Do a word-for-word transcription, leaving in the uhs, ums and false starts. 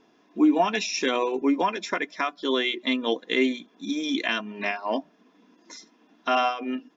we want to show, we want to try to calculate angle A E M now. Um,